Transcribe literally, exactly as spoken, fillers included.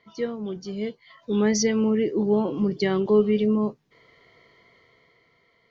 byo mu gihe umaze muri uwo muryango birimo